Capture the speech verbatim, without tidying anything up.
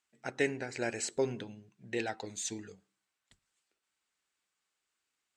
Atendas la respondon de la konsulo.